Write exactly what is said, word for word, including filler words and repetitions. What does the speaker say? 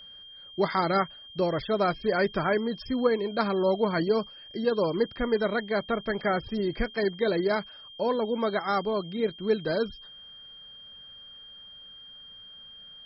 waxaana doorashadaasi ay tahay mid si weyn indhaha loogu hayo iyadoo mid ka mida ragga tartankaasi ka qaybgelaya oo lagu magacaabo Geert Wilders